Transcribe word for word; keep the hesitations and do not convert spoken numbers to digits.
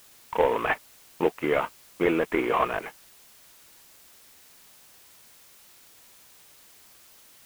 kolme. Lukija Ville Tiihonen.